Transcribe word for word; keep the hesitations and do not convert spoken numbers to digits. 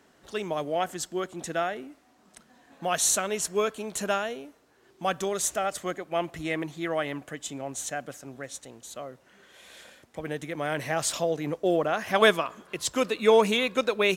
My wife is working today. My son is working today. My daughter starts work at one p.m. and here I am preaching on Sabbath and resting. So probably need to get my own household in order. However, it's good that you're here, good that we're